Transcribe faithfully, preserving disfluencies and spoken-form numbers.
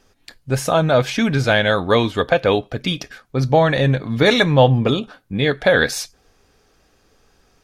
The son of shoe designer Rose Repetto, Petit was born in Villemomble, near Paris.